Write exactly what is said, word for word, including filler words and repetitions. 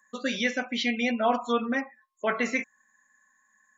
दोस्तों ये सफिशिएंट नहीं है। नॉर्थ जोन में छियालीस